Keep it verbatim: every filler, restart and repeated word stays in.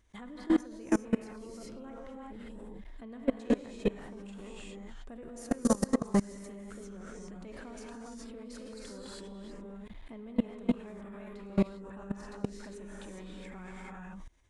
Inhabitants of the upper city were polite people and never jeered at the unfortunate, but it was so long since they had seen prisoners that they cast one curious look towards the warden, and many of them hurried away to the royal palace to be present during the trial.